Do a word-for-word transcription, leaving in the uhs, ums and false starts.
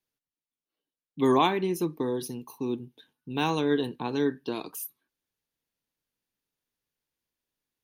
Varieties of birds include mallard and other ducks.